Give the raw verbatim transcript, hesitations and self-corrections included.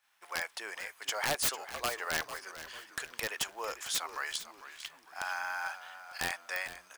way of doing it, which I had sort of played around with and couldn't get it to work for some reason. Uh, and then